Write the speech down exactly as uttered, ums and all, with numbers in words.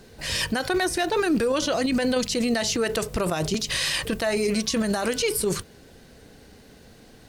Natomiast wiadomym było, że oni będą chcieli na siłę to wprowadzić. Tutaj liczymy na rodziców.